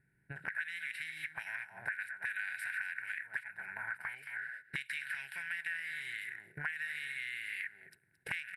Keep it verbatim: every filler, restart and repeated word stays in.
อันนี้อยู่ที่ผอของแต่ละแต่ละสาขาด้วยแต่ของผมว่าเขาจริงๆเขาก็ไม่ได้ไม่ได้เข่ง